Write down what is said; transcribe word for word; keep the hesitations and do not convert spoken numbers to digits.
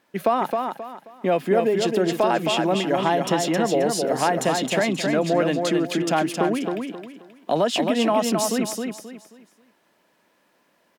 thirty-five. You know, if you're over the age of thirty-five, you should limit your high-intensity intervals or high-intensity training to no more than two or three times per week, unless you're getting awesome sleep.